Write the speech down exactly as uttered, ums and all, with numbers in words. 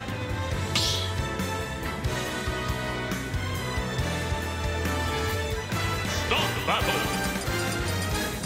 Start battle!